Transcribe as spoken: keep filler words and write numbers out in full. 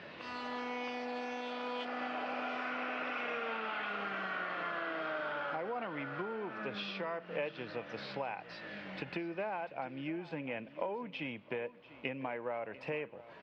I want to remove the sharp edges of the slats. To do that, I'm using an O G bit in my router table.